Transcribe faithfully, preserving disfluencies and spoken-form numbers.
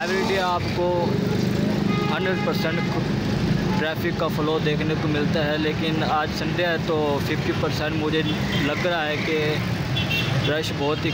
video आपको hundred percent traffic का flow देखने को मिलता है, लेकिन आज संडे है तो फिफ्टी परसेंट मुझे लग रहा है कि रश बहुत ही